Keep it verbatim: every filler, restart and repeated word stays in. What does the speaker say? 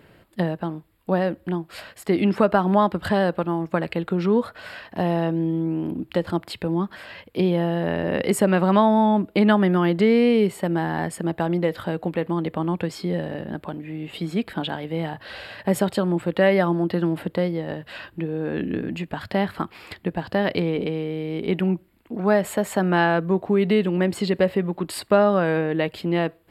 Euh, pardon. Ouais, non, c'était une fois par mois à peu près pendant voilà, quelques jours, euh, peut-être un petit peu moins. Et, euh, et ça m'a vraiment énormément aidée et ça m'a, ça m'a permis d'être complètement indépendante aussi euh, d'un point de vue physique. Enfin, j'arrivais à, à sortir de mon fauteuil, à remonter de mon fauteuil euh, de, de, du parterre, enfin, de parterre. Et, et, et donc, ouais, ça, ça m'a beaucoup aidée. Donc, même si j'ai pas fait beaucoup de sport, euh, la kiné a